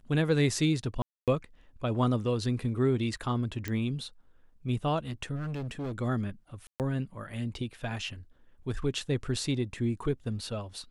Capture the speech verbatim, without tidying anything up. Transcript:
Whenever they seized upon a book by one of those incongruities common to dreams, methought it turned into a garment of foreign or antique fashion, with which they proceeded to equip themselves.